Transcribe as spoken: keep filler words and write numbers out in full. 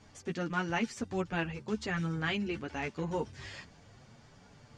हस्पिटलमा लाइफ सपोर्टमा रहेको च्यानल नाइनले बताएको हो।